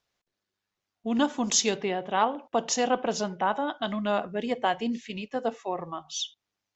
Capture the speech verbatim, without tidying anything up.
Una funció teatral pot ser representada en una varietat infinita de formes.